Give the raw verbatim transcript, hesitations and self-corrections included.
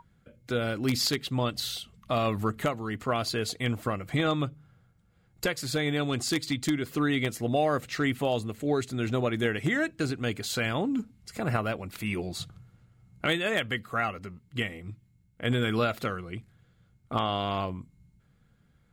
Uh, at least six months of recovery process in front of him. Texas A and M wins sixty-two to three against Lamar. If a tree falls in the forest and there's nobody there to hear it, does it make a sound? It's kind of how that one feels. I mean, they had a big crowd at the game, and then they left early. Um,